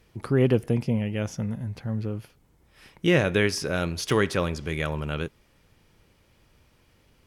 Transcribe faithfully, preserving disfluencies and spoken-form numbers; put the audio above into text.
creative thinking, I guess, in, in terms of... Yeah, there's um, storytelling's a big element of it.